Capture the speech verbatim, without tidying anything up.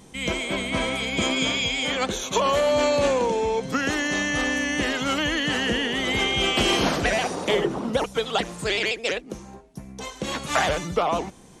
Oh, believe there ain't nothing like singing and um